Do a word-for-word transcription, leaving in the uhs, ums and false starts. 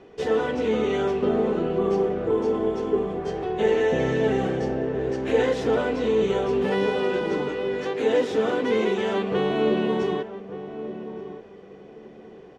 Kesho ni ya Mungu.